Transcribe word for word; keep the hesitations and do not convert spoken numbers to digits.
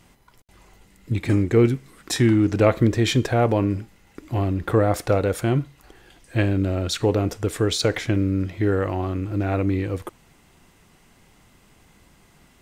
you can go to, to the documentation tab on, on carafe dot f m and uh, scroll down to the first section here on anatomy of